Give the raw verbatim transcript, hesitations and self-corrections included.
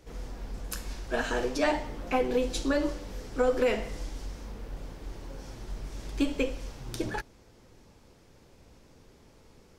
Praharja Enrichment Program. Titik. Kita